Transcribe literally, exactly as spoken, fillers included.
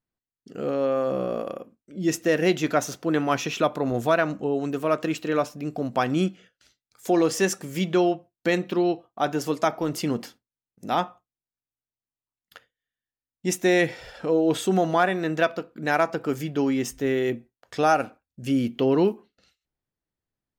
este rege, ca să spunem așa, și la promovarea. Undeva la treizeci și trei la sută din companii folosesc video pentru a dezvolta conținut. Da? Este o sumă mare, ne, îndreaptă, ne arată că video este clar viitorul.